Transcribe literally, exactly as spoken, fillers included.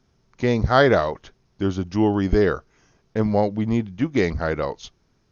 Gang Hideout, there's a jewelry there. And well, we need to do gang hideouts.